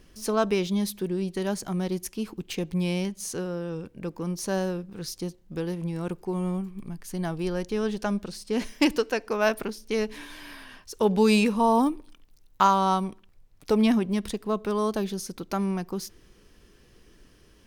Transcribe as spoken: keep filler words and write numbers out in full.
Zcela běžně studují teda z amerických učebnic, dokonce prostě byli v New Yorku jaksi na výletě, že tam prostě je to takové prostě z obojího a to mě hodně překvapilo, takže se to tam jako